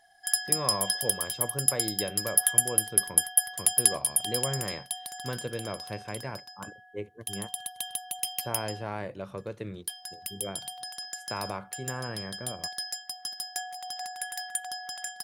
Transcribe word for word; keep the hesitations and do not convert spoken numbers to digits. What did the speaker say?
จริงเหรอผมอะชอบขึ้นไปยันแบบข้างบนสุดของของตึกเหรอเรียกว่าไงอะมันจะเป็นแบบคล้ายๆดาดฟ้าเล็กๆอะไรเงี้ยใช่ใช่แล้วเขาก็จะมีที่ว่าสตาร์บัคที่หน้าอะไรเงี้ยก็แบบ